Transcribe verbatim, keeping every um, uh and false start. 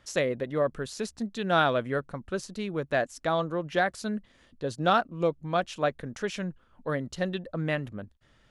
say that your persistent denial of your complicity with that scoundrel Jackson does not look much like contrition or intended amendment.